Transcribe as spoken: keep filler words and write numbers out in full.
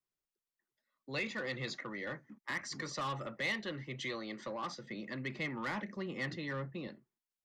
Later in his career, Aksakov abandoned Hegelian philosophy and became radically anti-European.